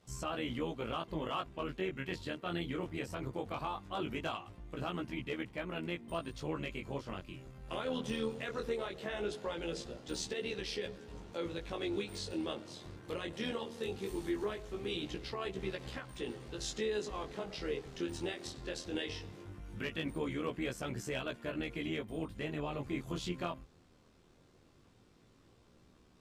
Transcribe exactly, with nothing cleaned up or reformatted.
सारे योग रातों रात पलटे, ब्रिटिश जनता ने यूरोपीय संघ को कहा अलविदा। प्रधानमंत्री डेविड कैमरन ने पद छोड़ने की घोषणा की। I will do everything I can as Prime Minister to steady the ship over the coming weeks and months. But I do not think it would be right for me to try to be the captain that steers our country to its next destination. Britain को यूरोपीय संघ से अलग करने के लिए vote देने वालों की खुशी का